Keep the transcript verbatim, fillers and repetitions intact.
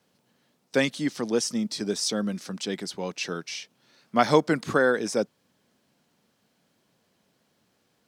Thank you for listening to this sermon from Jacobs Well Church. My hope and prayer is that